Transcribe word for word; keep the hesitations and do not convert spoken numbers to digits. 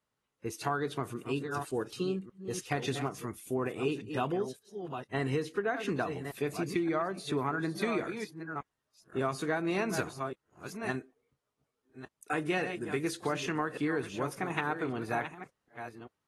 His targets went from eight to fourteen. His catches went from four to eight, doubled, and his production doubled, fifty-two yards to one hundred two yards. He also got in the end zone. And I get it. The biggest question mark here is what's going to happen when Zach